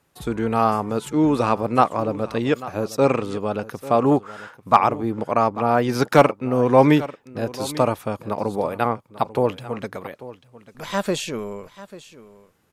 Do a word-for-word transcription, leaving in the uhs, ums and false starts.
استوديونا مسؤول ذهبنا على مطيق حصر زبالة كفالو بعربي مقرابنا يذكر إنه لومي نتسترفق نقربوينا نبطول جهول دقبرين بحافشو